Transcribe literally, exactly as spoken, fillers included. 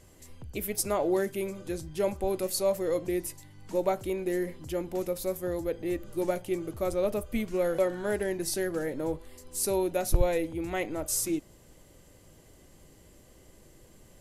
If it's not working, just jump out of software update, go back in there, jump out of software update, go back in, because a lot of people are, are murdering the server right now, so that's why you might not see it.